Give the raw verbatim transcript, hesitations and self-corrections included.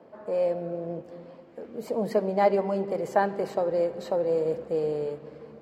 Eh, un seminario muy interesante sobre, sobre este,